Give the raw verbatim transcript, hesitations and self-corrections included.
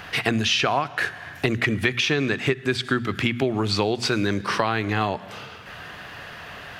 And the shock and conviction that hit this group of people results in them crying out,